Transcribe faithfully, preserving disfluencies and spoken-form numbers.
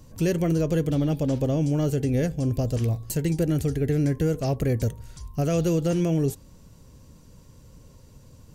Clear பண்ணதுக்கப்புறம் இப்போ நம்ம என்ன பண்ண போகிறோம், மூணாவது செட்டிங்கை ஒன்று பார்த்துடலாம். செட்டிங் பேர் நான் சொல்லிட்டு கேட்டிங்கன்னா நெட்வொர்க் ஆப்ரேட்டர். அதாவது உதாரணமாக உங்களுக்கு